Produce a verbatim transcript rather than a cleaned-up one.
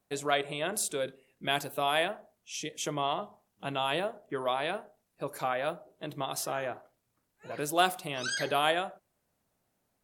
his right hand stood Mattithiah, Shema, Ananiah, Uriah, Hilkiah, and Maaseiah. And at his left hand, Pedaiah,